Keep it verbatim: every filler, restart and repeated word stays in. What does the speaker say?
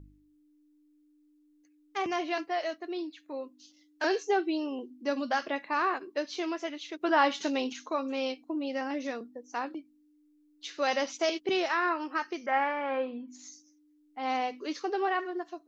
É, na janta eu também, tipo, antes de eu vir, de eu mudar pra cá, eu tinha uma certa dificuldade também de comer comida na janta, sabe? Tipo, era sempre, ah, um Rapidez. É, isso quando eu morava na faculdade.